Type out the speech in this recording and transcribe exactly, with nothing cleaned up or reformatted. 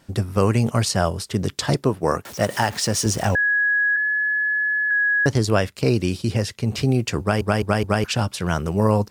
devoting ourselves to the type of work that accesses our. With his wife Katie, he has continued to write, write, write, write shops around the world,